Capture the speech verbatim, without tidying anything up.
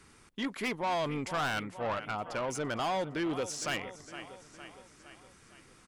You keep on trying for it, I tells him, and I'll do the same.